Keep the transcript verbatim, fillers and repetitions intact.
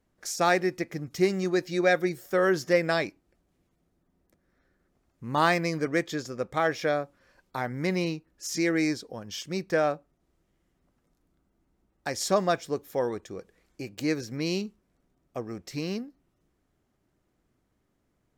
Excited to continue with you every Thursday night, mining the riches of the Parsha, our mini series on Shemitah. I so much look forward to it. It gives me a routine.